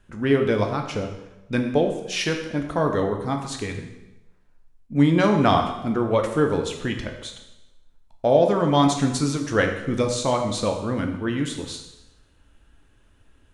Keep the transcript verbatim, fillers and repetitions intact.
Rio de la Hacha, then both ship and cargo were confiscated. We know not under what frivolous pretext. All the remonstrances of Drake, who thus saw himself ruined, were useless.